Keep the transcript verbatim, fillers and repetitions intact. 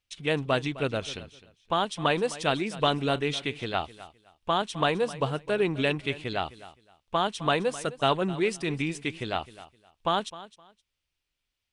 गेंदबाजी प्रदर्शन पाँच माइनस चालीस बांग्लादेश के खिलाफ, पाँच माइनस बहत्तर इंग्लैंड के खिलाफ, पाँच माइनस सत्तावन वेस्ट इंडीज के खिलाफ, पाँच